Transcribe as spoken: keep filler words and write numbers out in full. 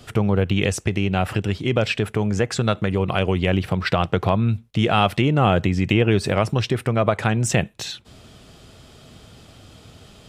oder die S P D-nahe Friedrich-Ebert-Stiftung sechshundert Millionen Euro jährlich vom Staat bekommen, die AfD-nahe Desiderius Erasmus-Stiftung aber keinen Cent.